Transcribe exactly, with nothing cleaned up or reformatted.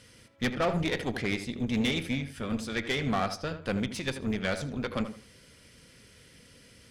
Wir brauchen die Advocacy und die Navy für unsere Game Master, damit sie das Universum unter Kontrolle